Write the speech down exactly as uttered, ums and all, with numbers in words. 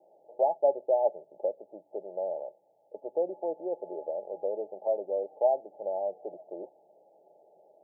Flocked by the thousands to Chesapeake City, Maryland. It's the thirty-fourth year for the event, where bathers and partygoers clogged the canal and city streets,